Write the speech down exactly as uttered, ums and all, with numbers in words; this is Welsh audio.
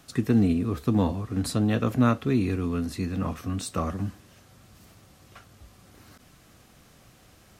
Gyda ni wrth y môr yn syniad ofnadwy i rywun sydd yn offro'n storm.